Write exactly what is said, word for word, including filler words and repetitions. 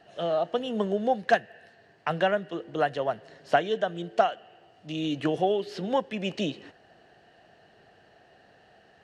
uh, apa ni mengumumkan anggaran belanjawan. Saya dah minta di Johor semua P B T